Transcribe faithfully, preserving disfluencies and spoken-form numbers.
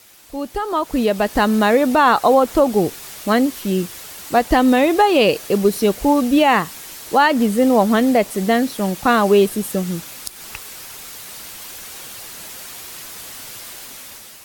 Kutamaku ye Batamariba owo Togo one fie. Batamariba ye ebusuaku bi a wagize no one that dance from kwa we sisi ho.